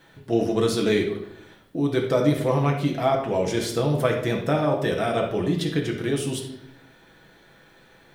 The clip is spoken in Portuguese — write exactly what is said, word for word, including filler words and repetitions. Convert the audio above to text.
Povo brasileiro. O deputado informa que a atual gestão vai tentar alterar a política de preços